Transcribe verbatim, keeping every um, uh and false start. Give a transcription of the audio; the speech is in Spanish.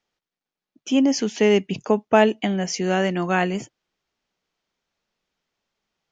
Tiene su sede episcopal en la ciudad de Nogales.